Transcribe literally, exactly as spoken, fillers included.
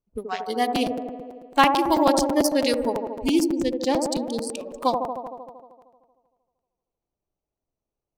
provided at the end. Thank you for watching this video. For please visit just tutors dot com.